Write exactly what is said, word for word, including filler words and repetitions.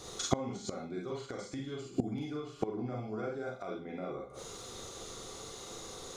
Constan de dos castillos unidos por una muralla almenada.